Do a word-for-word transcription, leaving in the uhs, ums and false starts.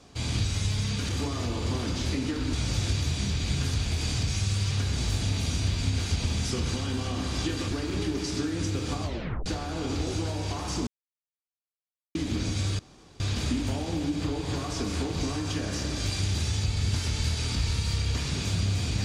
So climb on, get ready to experience the power, style, and overall awesome achievement. The all-new Pro Cross and Pro Prime chassis.